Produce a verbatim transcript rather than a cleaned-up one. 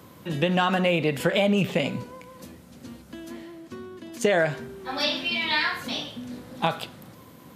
has been nominated for anything. Sarah. I'm waiting for you to announce me. Okay.